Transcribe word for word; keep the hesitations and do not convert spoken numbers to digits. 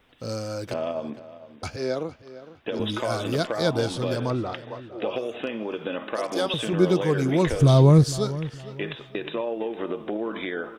uh, um, air in the aria e adesso andiamo all'acqua. Partiamo subito con i wallflowers. It's, it's all over the board here.